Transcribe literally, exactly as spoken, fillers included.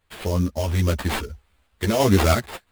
von Henri Matisse. Genauer gesagt,